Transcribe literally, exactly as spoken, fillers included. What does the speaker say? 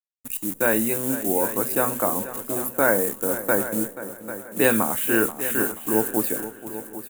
其在英国和香港复赛的赛季，练马师是罗富全。